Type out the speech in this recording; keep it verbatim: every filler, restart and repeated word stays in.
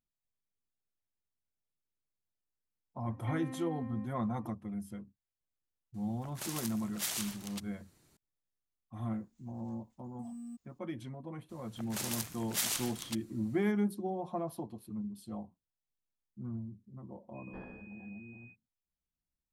あ、大丈夫ではなかったです。ものすごい鉛がつくところで、はい。もう、あの、やっぱり地元の人は地元の人同士、ウェールズ語を話そうとするんですよ。うん。なんか、あの